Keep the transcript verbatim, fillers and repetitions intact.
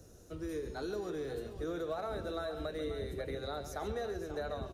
வந்து நல்ல ஒரு இது ஒரு வாரம் இதெல்லாம் இது மாதிரி கிடைக்கிறதுலாம் செம்மையாக இருக்குது இந்த இடம்.